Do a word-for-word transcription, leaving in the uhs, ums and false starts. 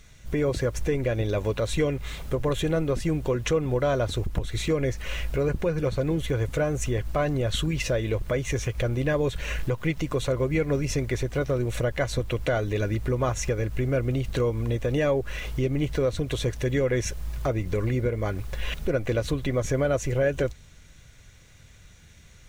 europeos se abstengan en la votación, proporcionando así un colchón moral a sus posiciones, pero después de los anuncios de Francia, España, Suiza y los países escandinavos, los críticos al gobierno dicen que se trata de un fracaso total de la diplomacia del primer ministro Netanyahu y el ministro de Asuntos Exteriores, Avigdor Lieberman. Durante las últimas semanas, Israel trató